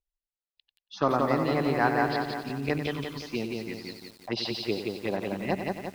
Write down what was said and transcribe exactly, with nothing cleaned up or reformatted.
Solament hi aniran els que tinguen suficiències, així que, per a Granet,